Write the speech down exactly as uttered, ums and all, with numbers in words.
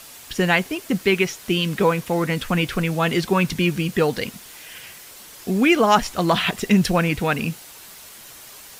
And I think the biggest theme going forward in twenty twenty-one is going to be rebuilding. We lost a lot in twenty twenty.